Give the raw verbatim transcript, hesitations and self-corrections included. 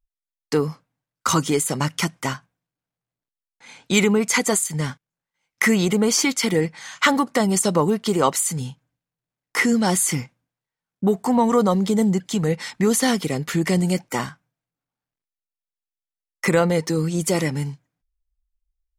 또 거기에서 막혔다. 이름을 찾았으나 그 이름의 실체를 한국 땅에서 먹을 길이 없으니 그 맛을 목구멍으로 넘기는 느낌을 묘사하기란 불가능했다. 그럼에도 이 자람은